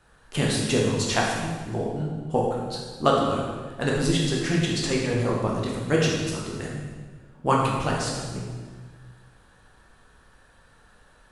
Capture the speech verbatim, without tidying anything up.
County Generals Chaffey, Lawton, Hawkins, Ludlow, and the positions at trenches taken and held by the different regiments under them, one can place